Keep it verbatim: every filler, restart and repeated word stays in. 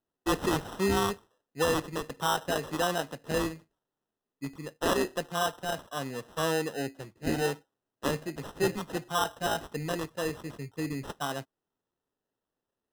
This is food. You're looking at the podcast. You don't have to pay. You can edit the podcast on your phone or computer. You can distribute the podcast to many places, including Spotify.